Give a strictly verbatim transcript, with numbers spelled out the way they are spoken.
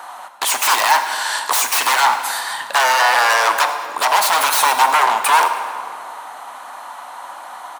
E succede, eh? E succederà. Eh, la prossima persona del momento